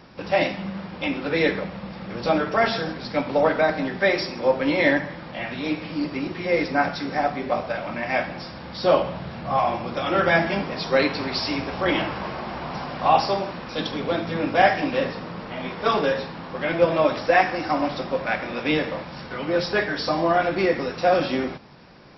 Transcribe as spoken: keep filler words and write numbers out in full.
the tank into the vehicle. If it's under pressure, it's going to blow right back in your face and go up in the air, and the, the E P A is not too happy about that when that happens. So, um, with the under vacuum, it's ready to receive the Freon. Also, since we went through and vacuumed it, and we filled it, we're going to be able to know exactly how much to put back into the vehicle. There will be a sticker somewhere on the vehicle that tells you